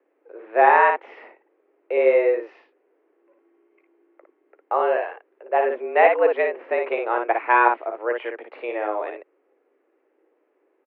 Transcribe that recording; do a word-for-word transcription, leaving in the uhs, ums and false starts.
That is uh, that is negligent thinking on behalf of Richard Pitino and